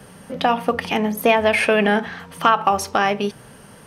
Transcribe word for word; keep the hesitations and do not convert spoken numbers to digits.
Und auch wirklich eine sehr, sehr schöne Farbauswahl, wie ich